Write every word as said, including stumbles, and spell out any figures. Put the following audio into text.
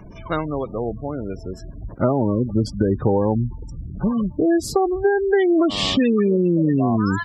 I don't know what the whole point of this is. I don't know. This decorum. There's some vending machine.